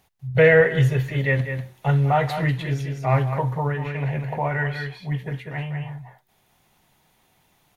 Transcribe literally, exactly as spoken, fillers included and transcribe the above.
Bear is defeated, and Max reaches the I Corporation headquarters with the train.